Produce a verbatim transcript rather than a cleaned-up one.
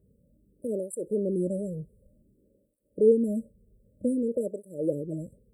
อ่านหนังสือพิมพ์วันนี้ได้ยังรู้ไหมเรื่องนี้กลายเป็นข่าวใหญ่ไปแล้ว